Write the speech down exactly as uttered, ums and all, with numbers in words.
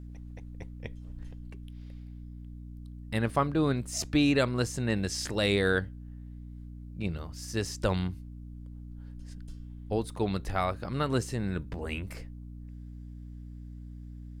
And if I'm doing speed, I'm listening to Slayer, you know, System, old school Metallica. I'm not listening to Blink.